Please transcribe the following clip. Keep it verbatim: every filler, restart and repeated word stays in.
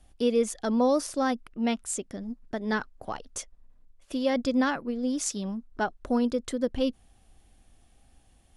It is almost like Mexican, but not quite. Thea did not release him, but pointed to the paper.